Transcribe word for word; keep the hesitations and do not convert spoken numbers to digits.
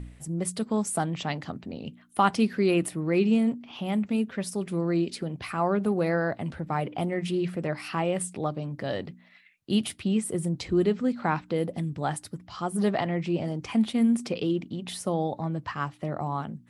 Mystical Sunshine Company. Fati creates radiant, handmade crystal jewelry to empower the wearer and provide energy for their highest loving good. Each piece is intuitively crafted and blessed with positive energy and intentions to aid each soul on the path they're on.